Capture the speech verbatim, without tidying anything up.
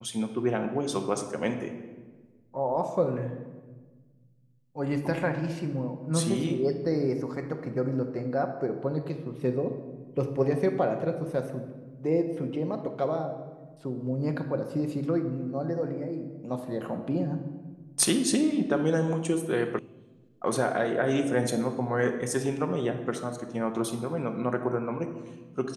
si no tuvieran huesos, básicamente. Ójole. Oye, está rarísimo. No sé si Sí, este sujeto que yo vi lo tenga, pero pone que sus dedos los podía hacer para atrás. O sea, su, de, su yema tocaba su muñeca, por así decirlo, y no le dolía y no se le rompía. sí, sí, también hay muchos, eh, per- o sea, hay, hay diferencias, ¿no? Como e- este síndrome y hay personas que tienen otro síndrome, no, no recuerdo el nombre, pero que